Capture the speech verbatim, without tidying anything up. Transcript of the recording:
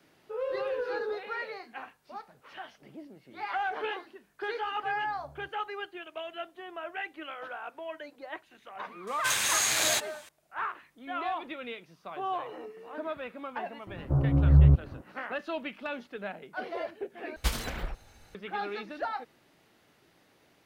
Fantastic, isn't she? Yeah. Uh, Chris, Chris, I'll be with, Chris, I'll be with you in a moment. I'm doing my regular uh, morning exercise. Right. ah, you no. never do any exercise. Oh, come over here, come over here, come over here. Get closer, get closer. Let's all be close today. Okay. Particular reason?